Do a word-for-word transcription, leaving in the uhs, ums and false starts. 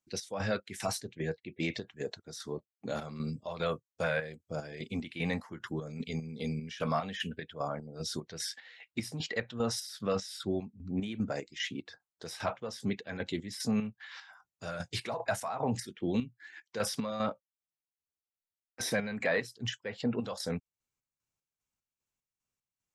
dass vorher gefastet wird, gebetet wird oder so. Ähm, oder bei, bei indigenen Kulturen, in, in schamanischen Ritualen oder so. Das ist nicht etwas, was so nebenbei geschieht. Das hat was mit einer gewissen, äh, ich glaube, Erfahrung zu tun, dass man seinen Geist entsprechend und auch seinen